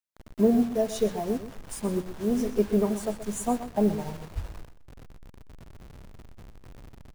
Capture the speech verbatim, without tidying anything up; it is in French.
Monika Schirel, son épouse, est une ressortissante allemande.